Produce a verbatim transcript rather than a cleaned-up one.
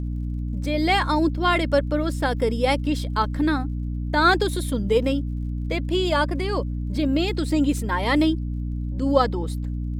जेल्लै अऊं थुआढ़े पर भरोसा करियै किश आखनां तां तुस सुनदे नेईं ते फ्ही आखदे ओ जे में तुसें गी सनाया नेईं। दूआ दोस्त